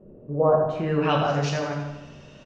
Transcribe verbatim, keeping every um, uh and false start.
want to help other children.